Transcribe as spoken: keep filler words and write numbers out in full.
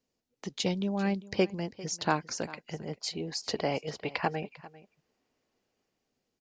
The genuine pigment is toxic and its use today is becoming